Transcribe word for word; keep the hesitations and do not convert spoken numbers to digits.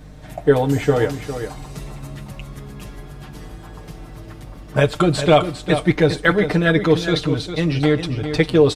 Here, let me show you. Let me show you. That's good stuff. That's good stuff. It's because it's every because Kinetico every system is engineered to meticulous